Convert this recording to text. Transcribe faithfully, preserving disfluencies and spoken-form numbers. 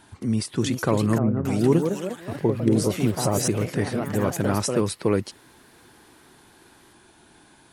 Místu říkalo Nový Dvůr a později v osmdesátých letech devatenáctého století.